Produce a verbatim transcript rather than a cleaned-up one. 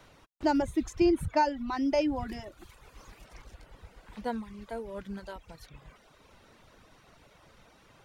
Number sixteen skull, மண்டை ஓடு. அதான் மண்டை ஓடுனதா அப்பா சொல்லுவாங்க.